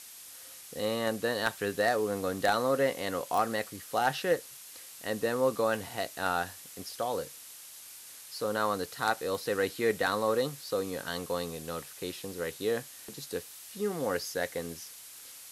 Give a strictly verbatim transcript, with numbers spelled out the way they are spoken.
And then after that, we're going to go and download it, and it'll automatically flash it, and then we'll go and uh, install it. So now on the top, it'll say right here, downloading, so your ongoing notifications right here. Just a few more seconds,